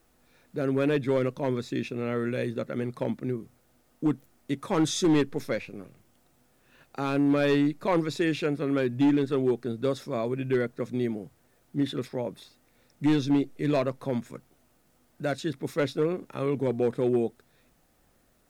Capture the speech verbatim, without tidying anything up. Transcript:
than when I join a conversation and I realize that I'm in company with a consummate professional. And my conversations and my dealings and workings thus far with the director of NEMO, Michelle Frobs, gives me a lot of comfort that she's professional and will go about her work